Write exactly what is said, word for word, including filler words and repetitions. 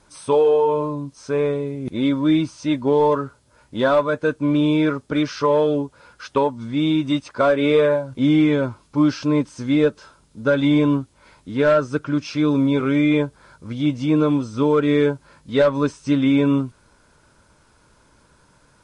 Солнце и выси гор, я в этот мир пришел, чтоб видеть коре и пышный цвет долин. Я заключил миры в едином взоре, я властелин.